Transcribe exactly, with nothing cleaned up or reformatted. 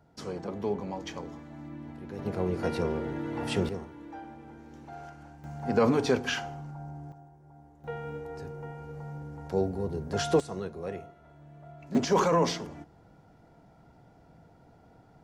своей так долго молчал? Напрягать никого не хотел. А в чем дело? И давно терпишь? Да полгода. Да что со мной говори? Ничего хорошего.